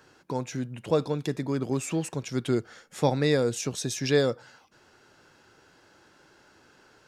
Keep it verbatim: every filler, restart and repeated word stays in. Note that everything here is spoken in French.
Quand tu trois grandes catégories de ressources quand tu veux te former, heu, sur ces sujets, heu